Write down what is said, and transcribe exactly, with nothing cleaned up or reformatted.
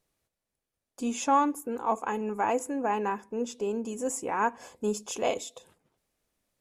Die Chancen auf einen weißen Weihnachten stehen dieses Jahr nicht schlecht.